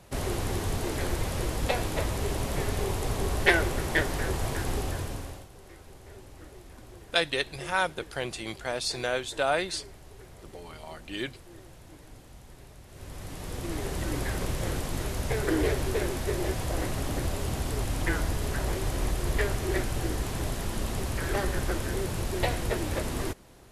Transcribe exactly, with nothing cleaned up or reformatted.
They didn't have the printing press in those days, the boy argued.